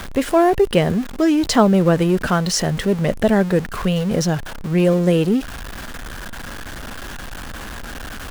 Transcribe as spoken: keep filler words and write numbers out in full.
Before I begin, will you tell me whether you condescend to admit that our good queen is a real lady?